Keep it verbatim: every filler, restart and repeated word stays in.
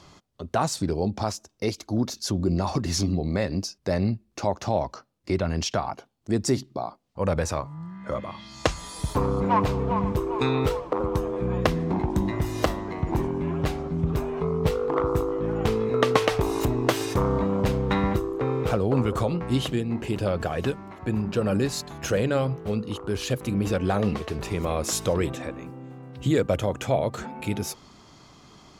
Und das wiederum passt echt gut zu genau diesem Moment, denn Talk Talk geht an den Start, wird sichtbar oder besser hörbar. Hallo und willkommen, ich bin Peter Geide, ich bin Journalist, Trainer und ich beschäftige mich seit langem mit dem Thema Storytelling. Hier bei Talk Talk geht es